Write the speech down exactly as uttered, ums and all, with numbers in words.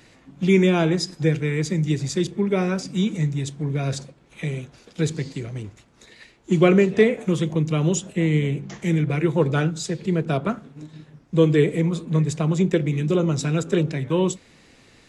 lineales de redes en dieciséis pulgadas y en diez pulgadas eh, respectivamente. Igualmente nos encontramos eh, en el barrio Jordán, séptima etapa, donde, hemos, donde estamos interviniendo las manzanas treinta y dos,